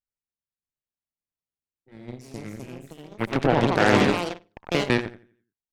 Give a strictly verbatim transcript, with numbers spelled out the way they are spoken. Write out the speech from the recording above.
Sim, sim. Muito bom estar aí.